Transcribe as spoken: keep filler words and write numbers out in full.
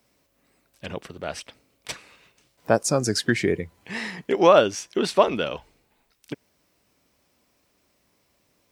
and hope for the best. That sounds excruciating. It was. It was fun, though.